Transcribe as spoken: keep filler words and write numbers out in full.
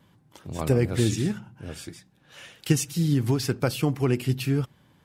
Voilà, c'est avec merci. plaisir. Merci. Qu'est-ce qui vaut cette passion pour l'écriture ?